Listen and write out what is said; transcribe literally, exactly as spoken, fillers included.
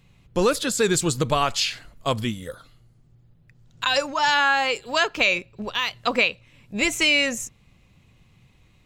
But let's just say this was the botch of the year. Uh, uh, well, okay. Uh, okay. This is...